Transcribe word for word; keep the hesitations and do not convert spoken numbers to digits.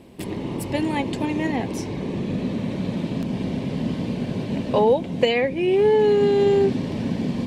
It's been like twenty minutes. Oh, there he is.